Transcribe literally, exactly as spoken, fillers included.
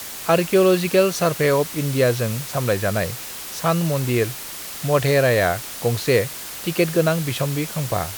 Archaeological survey of इन्डियाजों सामलायजानाय सान मन्दिर, मढेराया गंसे टिकेट गोनां बिसम्बि खाम्फा।